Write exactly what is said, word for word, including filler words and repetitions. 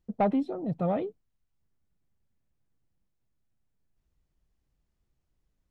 Pattinson estaba ahí.